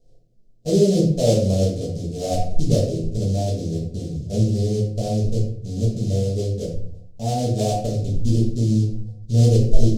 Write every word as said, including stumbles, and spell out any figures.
Anyone who's followed management for the last two decades can imagine this being engineers, scientists, and mission managers with eyes locked on computer screens, nervous